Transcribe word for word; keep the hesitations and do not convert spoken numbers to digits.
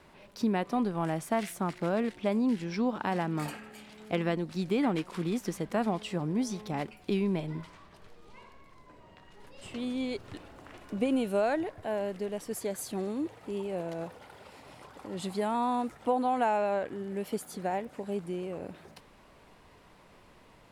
qui m'attend devant la salle Saint-Paul, planning du jour à la main. Elle va nous guider dans les coulisses de cette aventure musicale et humaine. Je suis bénévole euh, de l'association et euh, je viens pendant la, le festival pour aider. Euh,